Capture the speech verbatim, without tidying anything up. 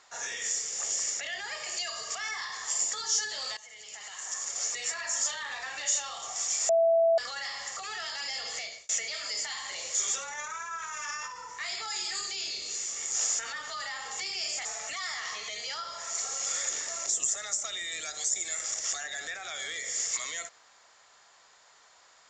Pero no ves que estoy ocupada. Todo yo tengo que hacer en esta casa. Dejame a Susana, la cambio yo. Ahora, ¿cómo lo va a cambiar usted? Sería un desastre. ¡Susana! Ahí voy, inútil. Mamá Cora, ¿usted qué es? Nada, ¿entendió? Susana sale de la cocina para cambiar a la bebé. Mami